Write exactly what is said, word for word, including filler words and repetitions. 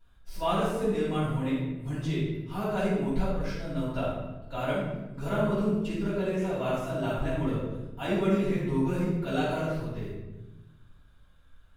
स्वारस्य निर्माण होणे म्हणजे हा काही मोठा प्रश्न नव्हता, कारण घरामधून चित्रकलेचा वारसा लाभल्यामुळं आईवडील हे दोघंही कलाकारच होते.